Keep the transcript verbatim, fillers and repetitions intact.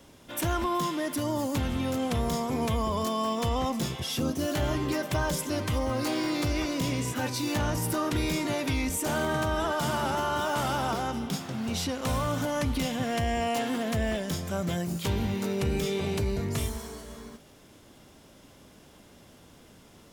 تمام دنیام شده رنگ فصل پاییز، هرچی از تو می نویسم میشه آهنگ غم انگیز.